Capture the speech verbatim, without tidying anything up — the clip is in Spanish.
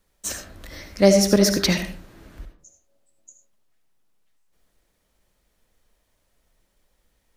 Gracias por escuchar.